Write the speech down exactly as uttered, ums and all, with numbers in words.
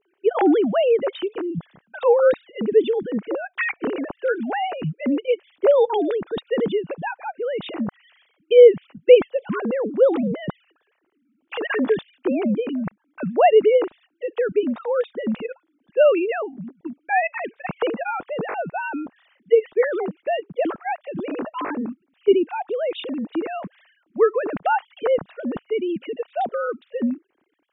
The only way that she can coerce individuals into acting in a certain way, and it's still only percentages of that population, is based upon their willingness and understanding of what it is that they're being coerced into. So, you know, I, I, I think often of um, the experiments that Democrats have made on city populations. You know, we're going to bus kids from the city to the suburbs and